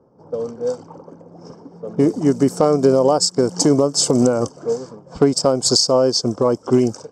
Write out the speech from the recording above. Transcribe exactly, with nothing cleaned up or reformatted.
You, you'd be found in Alaska two months from now, three times the size and bright green.